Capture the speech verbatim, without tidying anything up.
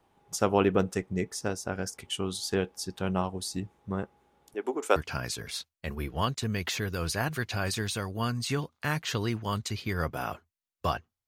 savoir les bonnes techniques, ça, ça reste quelque chose, c'est, c'est un art aussi. Ouais. Il y a beaucoup de advertisers, and we want to make sure those advertisers are ones you'll actually want to hear about. But